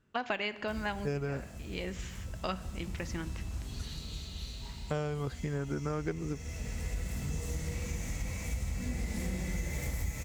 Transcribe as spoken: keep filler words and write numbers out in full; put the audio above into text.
la pared con la música Era... y es oh, impresionante. Ah, imagínate, no, acá no se...